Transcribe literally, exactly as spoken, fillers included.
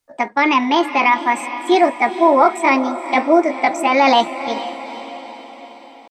puudutab vanem meesterahvas, sirutab puu oksani ja puudutab selle lehti.